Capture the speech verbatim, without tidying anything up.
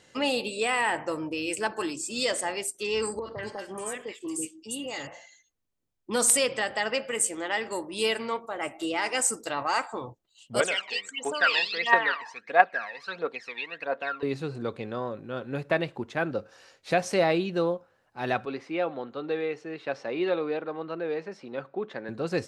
Me iría donde es la policía, ¿sabes qué? Hubo tantas muertes, investiga. No sé, tratar de presionar al gobierno para que haga su trabajo. O Bueno, sea, es ¿qué que es eso de justamente ir eso es lo que a... se trata, eso es lo que se viene tratando y eso es lo que no, no, no están escuchando. Ya se ha ido a la policía un montón de veces, ya se ha ido al gobierno un montón de veces y no escuchan. Entonces,